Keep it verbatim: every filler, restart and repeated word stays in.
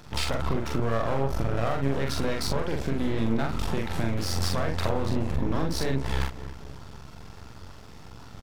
Stadtkultur auf Radio X-Lex, heute für die Nachtfrequenz zweitausendneunzehn.